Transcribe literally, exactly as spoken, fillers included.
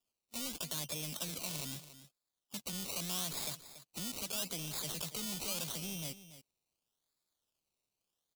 muistetaan alueen. Mutta missä maassa, missä kaupungissa sekä kunnan seurassa viime